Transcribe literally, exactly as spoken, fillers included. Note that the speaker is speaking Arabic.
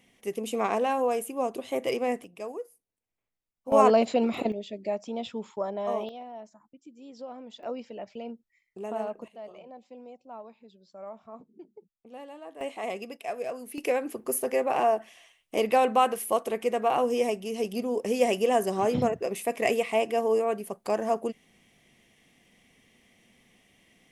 ت تمشي مع أهلها هو هيسيب وهتروح هي تقريبًا هتتجوّز، هو على والله فيلم حلو شجعتيني أشوفه، أنا آه. هي صاحبتي دي ذوقها مش أوي في الأفلام، لا، لا، لأ، ده فكنت حلو أوي. قلقانة الفيلم يطلع وِحِش بصراحة. لا، لا، لا، ده هيح هيعجبِك أوي، أوي، وفي كمان في القصة كده بقى هيرجعوا لبعض في فترة كده بقى وهي هييجي هييجي له هي هييجي لها زهايمر هتبقى مش فاكرة أي حاجة، هو يقعد يفكّرها كل